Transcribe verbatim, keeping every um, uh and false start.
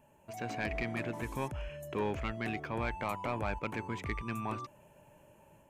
Side के mirror देखो तो फ्रंट में लिखा हुआ है टाटा। वाइपर देखो इसके कितने मस्त